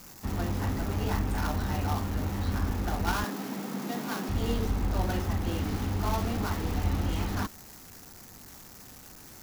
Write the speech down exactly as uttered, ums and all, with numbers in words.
บริษัทก็ไม่ได้อยากจะเอาใครออกเลยนะคะแต่ว่าด้วยความที่ตัวบริษัทเองก็ไม่ไหว